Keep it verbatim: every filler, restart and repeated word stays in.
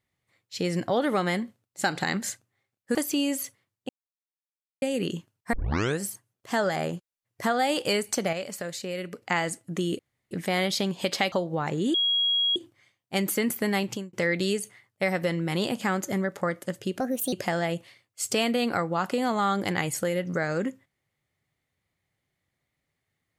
She is an older woman, sometimes, who sees deity. Her is Pele. Pele is today associated as the vanishing hitchhiker Hawaii. And since the nineteen thirties, there have been many accounts and reports of people who see Pele standing or walking along an isolated road.